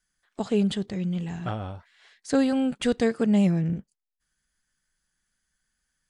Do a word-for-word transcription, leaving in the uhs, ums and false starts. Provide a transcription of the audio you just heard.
Okey yung tutor nila. Oo. So yung tutor ko na yun